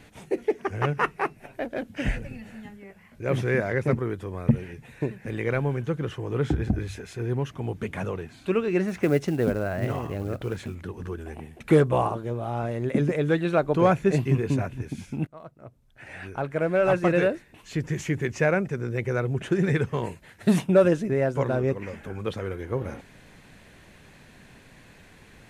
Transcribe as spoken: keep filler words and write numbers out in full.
Eh? Ja ho sé, ara està prohibit fumar. Llegarà un momento que los fumadores seremos como pecadores. Tú lo que quieres es que me echen de verdad, ¿eh? No, Triango. Tú eres el dueño de aquí. Que va, que va. El, el, el dueño es la copa. Tú haces y deshaces. No, no. Al carremelo de las sirenas... Si te, si te echaran, te tendrían que dar mucho dinero. No des ideas, por David. Lo, por lo, todo el mundo sabe lo que cobras.